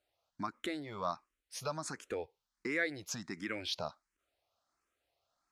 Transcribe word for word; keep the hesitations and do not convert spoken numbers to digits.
真剣佑は菅田将暉と エーアイ について議論した。